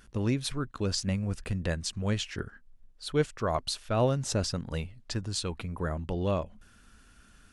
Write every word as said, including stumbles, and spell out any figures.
The leaves were glistening with condensed moisture. Swift drops fell incessantly to the soaking ground below.